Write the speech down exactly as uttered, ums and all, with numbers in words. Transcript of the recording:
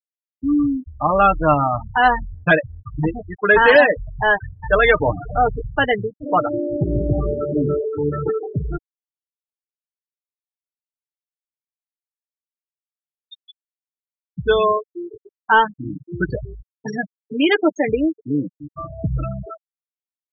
అలాగా సరే ఇప్పుడైతే అలాగే పోండి పదండి పోదాం మీరే కూర్చోండి